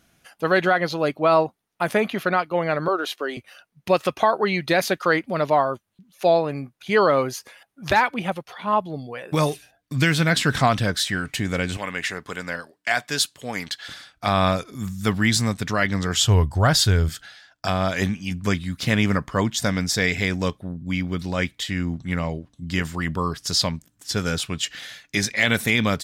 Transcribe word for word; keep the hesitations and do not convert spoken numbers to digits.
The Red Dragons are like, well, I thank you for not going on a murder spree, but the part where you desecrate one of our fallen heroes, that we have a problem with. Well, there's an extra context here, too, that I just want to make sure I put in there. At this point, uh, the reason that the dragons are so aggressive, uh, and you, like you can't even approach them and say, hey, look, we would like to, you know, give rebirth to some to this, which is anathema